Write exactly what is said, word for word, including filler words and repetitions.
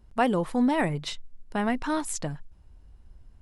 by lawful marriage, by my pastor.